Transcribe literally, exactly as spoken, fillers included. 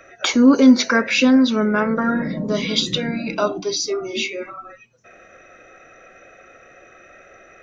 Two inscriptions remember the history of the signature.